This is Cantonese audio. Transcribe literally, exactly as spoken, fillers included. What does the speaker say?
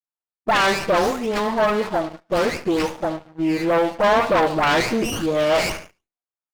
大嫂要去洪水橋紅魚路嗰度買啲嘢